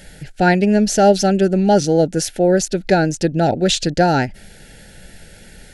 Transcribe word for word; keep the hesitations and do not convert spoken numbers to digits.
finding themselves under the muzzle of this forest of guns, did not wish to die.